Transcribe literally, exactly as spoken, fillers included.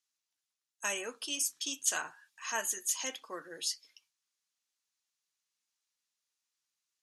Aoki's Pizza has its headquarters